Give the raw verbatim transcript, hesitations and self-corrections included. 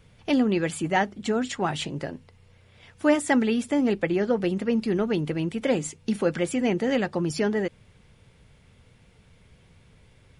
en la Universidad George Washington. Fue asambleísta en el periodo veinte veintiuno a veinte veintitrés y fue presidente de la Comisión de